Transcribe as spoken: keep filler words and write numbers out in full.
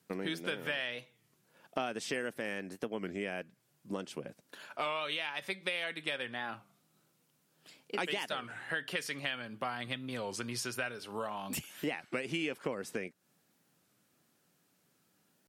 Who's the they? Uh, the sheriff and the woman he had lunch with. Oh, yeah. I think they are together now. It's based on her kissing him and buying him meals, and he says that is wrong. Yeah, but he, of course, thinks.